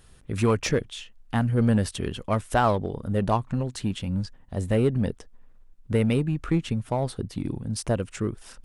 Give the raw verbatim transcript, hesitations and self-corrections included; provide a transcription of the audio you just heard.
If your church and her ministers are fallible in their doctrinal teachings as they admit, they may be preaching falsehood to you instead of truth.